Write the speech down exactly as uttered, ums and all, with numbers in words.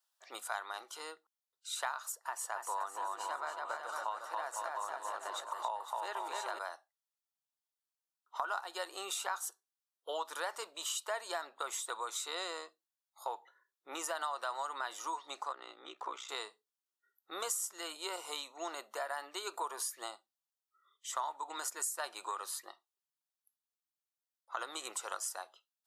میفرمایند که شخص عصبانی میشود و به خاطر عصبانیتش کافر میشود. حالا اگر این شخص قدرت بیشتری هم داشته باشه، خب میزنه آدما رو مجروح میکنه، میکشه، مثل یه حیوان درنده گرسنه. شما بگو مثل سگ گرسنه. حالا میگیم چرا سگ؟